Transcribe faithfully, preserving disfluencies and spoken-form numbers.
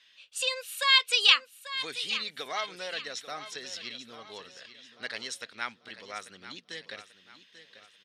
Сенсация! В эфире главная радиостанция звериного города. Наконец-то к нам прибыла знаменитая картина.